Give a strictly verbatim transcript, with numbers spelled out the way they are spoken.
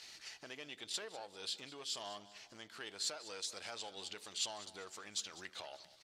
And again, you can save all this into a song and then create a set list that has all those different songs there for instant recall.